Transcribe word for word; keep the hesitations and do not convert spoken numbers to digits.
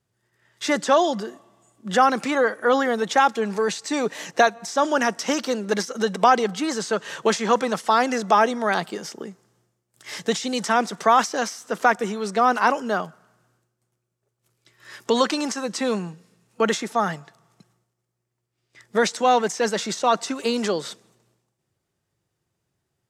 She had told John and Peter earlier in the chapter in verse two that someone had taken the, the body of Jesus. So was she hoping to find his body miraculously? Did she need time to process the fact that he was gone? I don't know. But looking into the tomb, what does she find? Verse twelve, it says that she saw two angels